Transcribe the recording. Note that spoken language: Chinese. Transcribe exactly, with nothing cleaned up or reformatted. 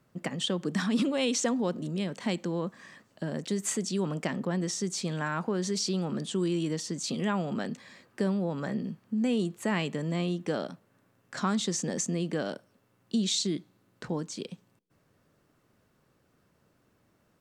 感受不到，因为生活里面有太多呃，就是刺激我们感官的事情啦，或者是吸引我们注意力的事情，让我们跟我们内在的那一个 consciousness 那个意识脱节。